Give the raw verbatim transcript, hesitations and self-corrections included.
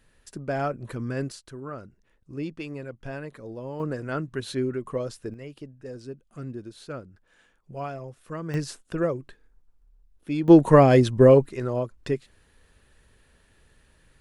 about and commenced to run, leaping in a panic alone and unpursued across the naked desert under the sun, while from his throat feeble cries broke in arctic